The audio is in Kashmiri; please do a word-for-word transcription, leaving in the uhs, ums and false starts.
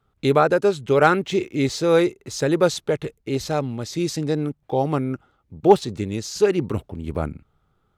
عبادتس دوران چھِ عیسٲئی صلیبس پٮ۪ٹھ عیسیٰ مسیح سٕنٛدٮ۪ن قومن بوسہٕ دِنہِ سٲری برٛونٛہہ کُن یِوان۔